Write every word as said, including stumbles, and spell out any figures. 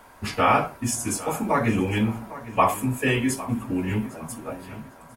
Dem Staat ist es offenbar gelungen, waffenfähiges Plutonium anzureichern.